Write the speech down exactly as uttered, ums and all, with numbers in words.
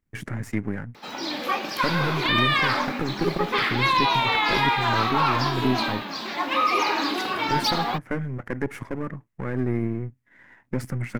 قشطة هسيبه يعني. فالمهم كلمته حتى قلت له براحتك اللي انت شايف انك متأكد من الموضوع يا عم دوس عادي. والصراحة فاهم ما كدبش خبر وقال لي يا اسطى مش